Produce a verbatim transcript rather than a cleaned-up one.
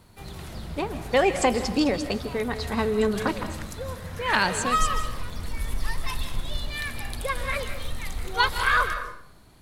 Yeah, really excited to be here. Thank you very much for having me on the podcast. Yeah, so excited.